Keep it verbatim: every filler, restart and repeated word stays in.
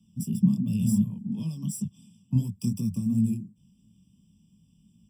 Siis mä, meillä on olemassa. Mutta tota no niin,